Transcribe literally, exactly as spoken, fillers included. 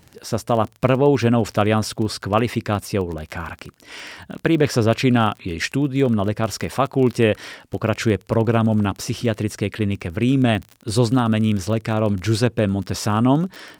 sa stala prvou ženou v Taliansku s kvalifikáciou lekárky. Príbeh sa začína jej štúdiom na lekárskej fakulte, pokračuje programom na psychiatrickej klinike v Ríme, zoznámením s lekárom Giuseppe Montesanom,